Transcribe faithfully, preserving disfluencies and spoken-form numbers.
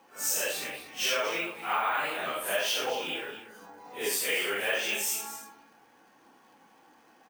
said to me, Joey, I am a vegetable eater. His favorite veggies?